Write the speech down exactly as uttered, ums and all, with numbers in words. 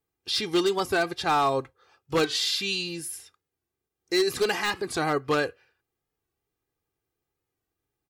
she really wants to have a child, but she's, it's going to happen to her, but